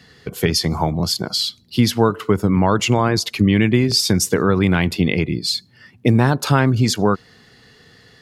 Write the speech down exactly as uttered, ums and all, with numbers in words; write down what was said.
facing homelessness. He's worked with marginalized communities since the early nineteen eighties. In that time, he's worked